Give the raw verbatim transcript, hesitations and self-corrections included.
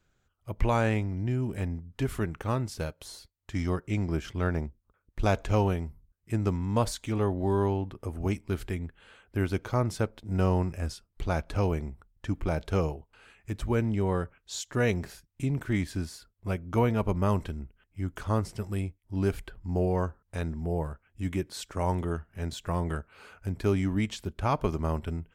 applying new and different concepts to your English learning. Plateauing. In the muscular world of weightlifting, there's a concept known as plateauing, to plateau. It's when your strength increases like going up a mountain. You constantly lift more and more. You get stronger and stronger until you reach the top of the mountain